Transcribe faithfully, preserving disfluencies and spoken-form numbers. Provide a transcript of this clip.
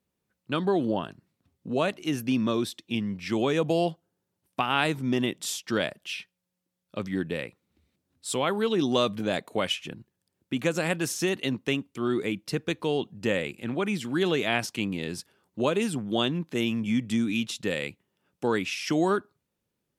Number one, what is the most enjoyable five-minute stretch of your day? So I really loved that question because I had to sit and think through a typical day. And what he's really asking is, what is one thing you do each day for a short